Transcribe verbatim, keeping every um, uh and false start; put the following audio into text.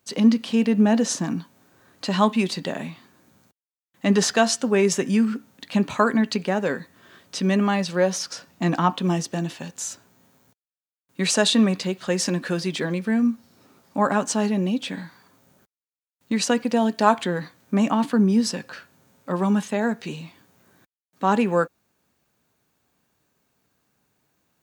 It's indicated medicine to help you today. And discuss the ways that you can partner together to minimize risks and optimize benefits. Your session may take place in a cozy journey room or outside in nature. Your psychedelic doctor may offer music, aromatherapy, body work,